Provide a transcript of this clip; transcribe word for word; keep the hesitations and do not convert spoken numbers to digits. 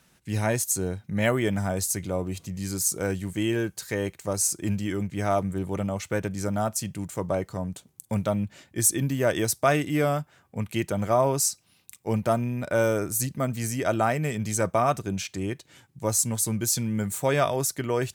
wie heißt sie? Marion heißt sie, glaube ich, die dieses äh, Juwel trägt, was Indy irgendwie haben will, wo dann auch später dieser Nazi-Dude vorbeikommt. Und dann ist Indy ja erst bei ihr und geht dann raus. Und dann äh, sieht man, wie sie alleine in dieser Bar drin steht, was noch so ein bisschen mit dem Feuer ausgeleuchtet